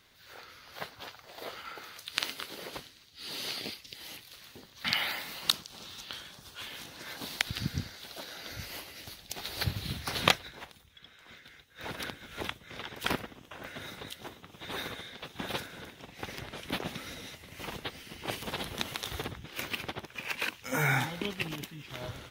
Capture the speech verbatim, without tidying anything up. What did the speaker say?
I don't think you